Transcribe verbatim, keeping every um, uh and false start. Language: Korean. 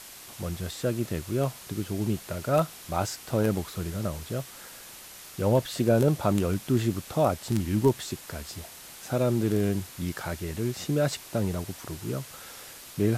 먼저 시작이 되고요. 그리고 조금 있다가 마스터의 목소리가 나오죠. 영업시간은 밤 열두 시부터 아침 일곱 시까지. 사람들은 이 가게를 심야식당이라고 부르고요. 매일